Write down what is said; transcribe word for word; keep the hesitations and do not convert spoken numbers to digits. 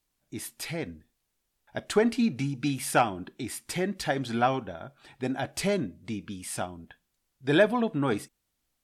is ten. A twenty decibel sound is ten times louder than a ten decibel sound. The level of noise